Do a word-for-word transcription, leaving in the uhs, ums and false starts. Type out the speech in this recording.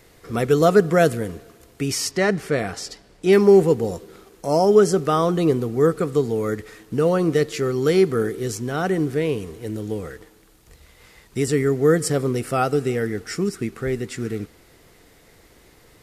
My beloved brethren, be steadfast, immovable, always abounding in the work of the Lord, knowing that your labor is not in vain in the Lord. These are your words, Heavenly Father. They are your truth. We pray that you would